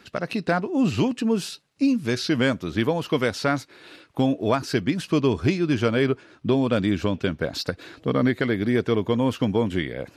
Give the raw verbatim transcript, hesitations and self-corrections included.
para quitar os últimos investimentos. E vamos conversar com o arcebispo do Rio de Janeiro, Dom Urani João Tempesta. Dom Urani, que alegria tê-lo conosco. Um bom dia.